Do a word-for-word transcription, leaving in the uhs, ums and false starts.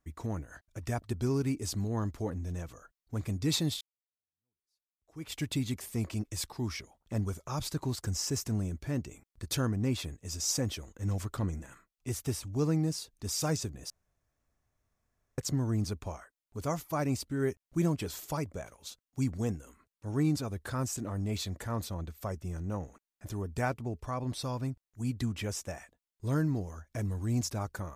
every corner, adaptability is more important than ever. When conditions, quick strategic thinking is crucial, and with obstacles consistently impending, determination is essential in overcoming them. It's this willingness, decisiveness, that's Marines apart. With our fighting spirit, we don't just fight battles, we win them. Marines are the constant our nation counts on to fight the unknown, and through adaptable problem solving, we do just that. Learn more at marines dot com.